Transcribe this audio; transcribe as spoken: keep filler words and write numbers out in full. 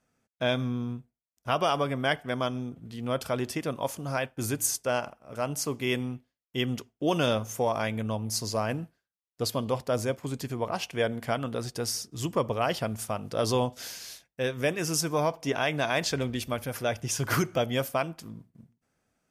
Ähm, habe aber gemerkt, wenn man die Neutralität und Offenheit besitzt, da ranzugehen, eben ohne voreingenommen zu sein, dass man doch da sehr positiv überrascht werden kann und dass ich das super bereichernd fand. Also äh, wenn ist es überhaupt die eigene Einstellung, die ich manchmal vielleicht nicht so gut bei mir fand,